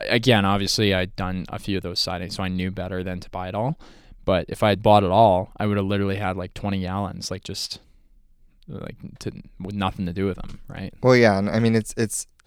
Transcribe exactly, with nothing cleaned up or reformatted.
again, obviously I'd done a few of those sidings, so I knew better than to buy it all. But if I had bought it all, I would have literally had like twenty gallons, like just like to, with nothing to do with them, right? Well, yeah, and I mean it's it's